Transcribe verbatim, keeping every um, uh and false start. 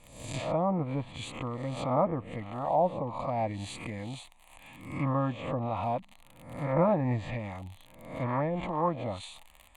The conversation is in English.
Out of this disturbance, another figure, also clad in skins, emerged from the hut, a gun in his hand, and ran towards us.